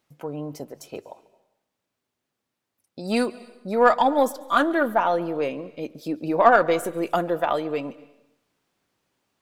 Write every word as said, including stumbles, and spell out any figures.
bringing to the table. You, you are almost undervaluing, it, you, you are basically undervaluing